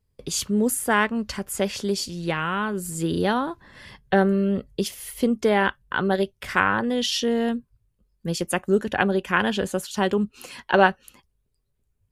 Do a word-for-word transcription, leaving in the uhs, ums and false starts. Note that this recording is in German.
Ich muss sagen, tatsächlich ja, sehr. Ähm, ich finde, der amerikanische, wenn ich jetzt sage, wirklich der amerikanische, ist das total dumm, aber